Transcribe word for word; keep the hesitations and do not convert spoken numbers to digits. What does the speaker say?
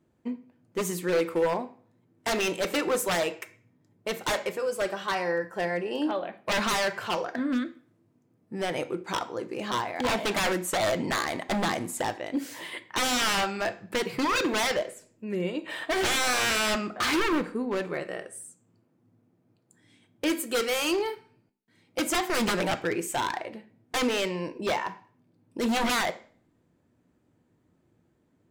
this is really cool. I mean, if it was like, if I, if it was like a higher clarity. Color. Or higher color. Mm-hmm. Then it would probably be higher. Yeah, I think yeah. I would say a nine, a nine seven. um, but who would wear this? Me. um, I don't know who would wear this. It's giving, it's definitely giving Upper East Side. I mean, yeah. Like you had,